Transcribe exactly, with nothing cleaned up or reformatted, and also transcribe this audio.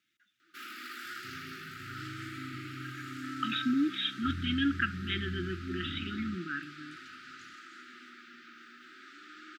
Els murs no tenen cap mena de decoració llombarda.